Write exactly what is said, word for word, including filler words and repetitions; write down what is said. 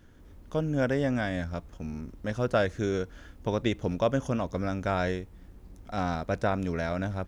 ก้อนเนื้อได้ยังไงอะครับผมไม่เข้าใจคือปกติผมก็เป็นคนออกกำลังกายอ่าประจำอยู่แล้วนะครับ